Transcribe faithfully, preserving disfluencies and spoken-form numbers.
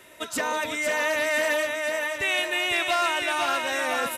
चाहिए देने वाला है।